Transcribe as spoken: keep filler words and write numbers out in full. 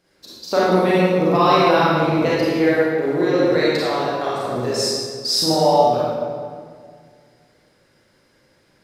Start moving the volume out and you can get to hear the really great tone that comes from this small note.